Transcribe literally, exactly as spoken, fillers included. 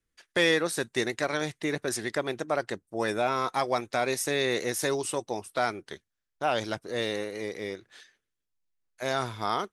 pero se tiene que revestir específicamente para que pueda aguantar ese, ese uso constante. ¿Sabes? La- eh, eh, el- eh, ajá,